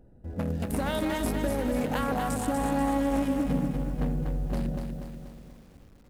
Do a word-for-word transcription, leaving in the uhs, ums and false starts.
Time is barely on our side.